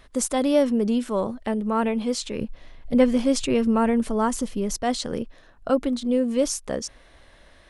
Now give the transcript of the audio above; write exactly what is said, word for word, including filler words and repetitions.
The study of medieval and modern history, and of the history of modern philosophy especially, opened new vistas.